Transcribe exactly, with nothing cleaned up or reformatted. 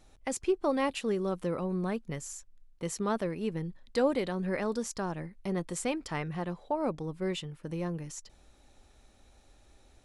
As people naturally love their own likeness, this mother even doted on her eldest daughter and at the same time had a horrible aversion for the youngest.